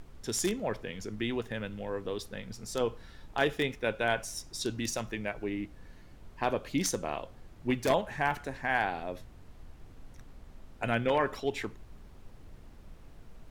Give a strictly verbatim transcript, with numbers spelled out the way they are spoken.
to see more things and be with him in more of those things. And so I think that that's should be something that we have a piece about. We don't have to have, and I know our culture